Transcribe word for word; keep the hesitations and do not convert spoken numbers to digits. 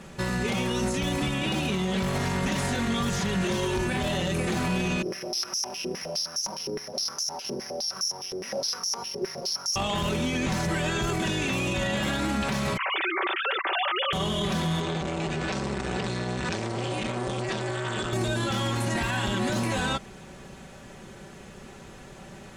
Oh, you threw me in. Oh.